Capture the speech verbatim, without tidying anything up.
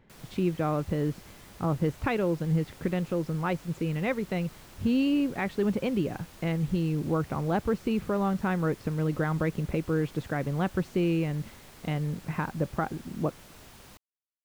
achieved all of his all of his titles and his credentials and licensing and everything, he actually went to India and he worked on leprosy for a long time, wrote some really groundbreaking papers describing leprosy and and how the pro- what